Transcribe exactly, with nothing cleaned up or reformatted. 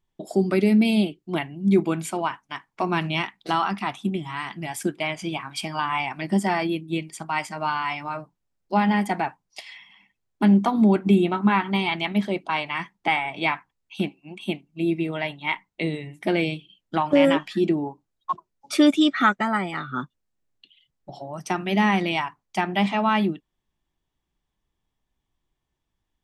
ปกคลุมไปด้วยเมฆเหมือนอยู่บนสวรรค์น่ะประมาณเนี้ยแล้วอากาศที่เหนือเหนือสุดแดนสยามเชียงรายอ่ะมันก็จะเย็นเย็นสบายสบายๆว่าว่าน่าจะแบบมันต้องมูดดีมากๆแน่อันเนี้ยไม่เคยไปนะแต่อยากเห็นเห็นรีวิวอะไรอย่างเงี้ยเออก็เลยลองแนะชื่อนำพี่ดูชื่อที่พักอะไรอะคะโอ้โหจำไม่ได้เลยอ่ะจำได้แค่ว่าอยู่